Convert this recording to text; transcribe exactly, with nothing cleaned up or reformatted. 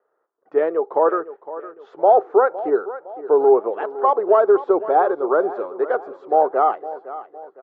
Daniel Carter, small front here for Louisville. That's probably why they're so bad in the red zone. They got some small guys.